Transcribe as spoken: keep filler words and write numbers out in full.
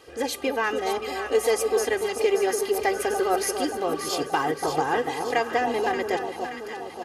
Zaśpiewamy zespół Srebrne Pierwiastki w tańcach dworskich, bo dzisiaj bal to bal, prawda? My mamy też